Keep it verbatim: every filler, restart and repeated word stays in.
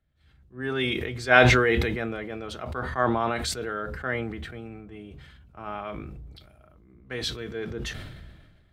really exaggerate, again, the, again those upper harmonics that are occurring between the, um, basically the, the two